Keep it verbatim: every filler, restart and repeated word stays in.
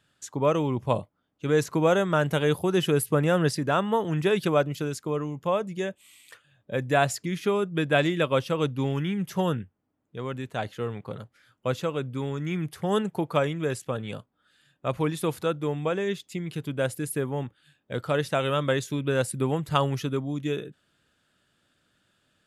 اسکوبار اروپا که به اسکوبار منطقه خودش و اسپانیا هم رسید، اما اونجایی که باید میشد اسکوبار اروپا دیگه دستگیر شد به دلیل قاچاق دو نیم تن، یه بار دیگه تکرار میکنم، قاچاق دو نیم تن کوکائین به اسپانیا و پلیس افتاد دنبالش. تیمی که تو دسته سوم کارش تقریبا برای صعود به دسته دوم تموم شده بود